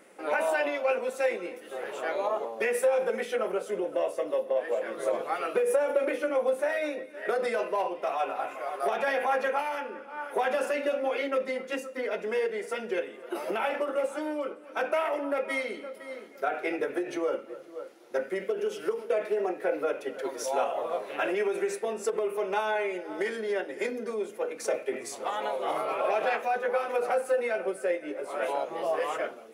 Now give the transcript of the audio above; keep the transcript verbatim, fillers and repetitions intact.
Hassani wal Husayni. They serve the mission of Rasulullah sallallahu alaihi wasallam. They serve the mission of Hussein radiyallahu ta'ala anhu. Khwaja Fajagan, Khwaja Sayyid Mu'inuddin Chisti Ajmeri Sanjari, Naibul Rasul, Ata'un Nabi. That individual, that people just looked at him and converted to Islam. And he was responsible for nine million Hindus for accepting Islam. Khwaja Fajagan was Hassani and Husayni as well.